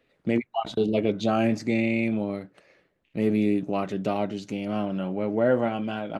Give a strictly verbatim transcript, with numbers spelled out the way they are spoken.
Maybe watch a, like a Giants game or maybe watch a Dodgers game. I don't know. Where, wherever I'm at,